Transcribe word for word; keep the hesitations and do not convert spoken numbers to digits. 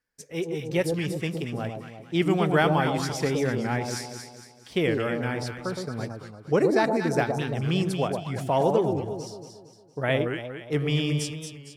it, it gets me thinking, like, even when Grandma used to say you're a nice kid or a nice person, like, what exactly does that mean? It means what? You follow the rules, right? It means